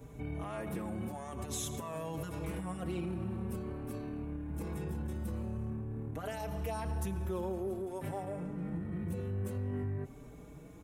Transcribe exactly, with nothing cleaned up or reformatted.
I don't want to spoil the party, but I've got to go home.